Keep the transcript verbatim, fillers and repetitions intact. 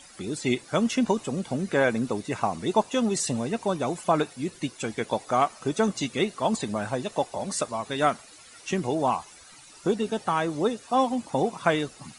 表示響川普總統嘅領導之下，美國將會成為一個有法律與秩序嘅國家。佢將自己講成為係一個講實話嘅人。川普話：佢哋嘅大會剛好係